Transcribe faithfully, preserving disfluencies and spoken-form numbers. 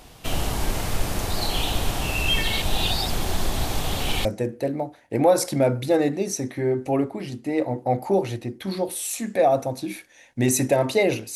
Ça t'aide tellement. Et moi, ce qui m'a bien aidé, c'est que pour le coup, j'étais en, en cours, j'étais toujours super attentif, mais c'était un piège.